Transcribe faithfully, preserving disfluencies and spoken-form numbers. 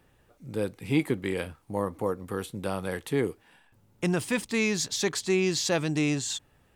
that he could be a more important person down there, too. In the fifties, sixties, seventies,